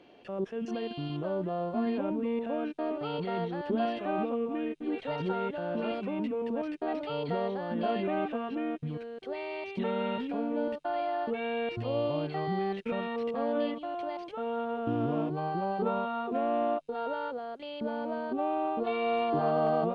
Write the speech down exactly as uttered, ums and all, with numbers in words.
Concentrate, mama, I am we are amazing to us, although we can we are amazing to us, although I am we are you twist, yes, oh, yes, oh, I am we are you twist, la la la la la la la la la la la la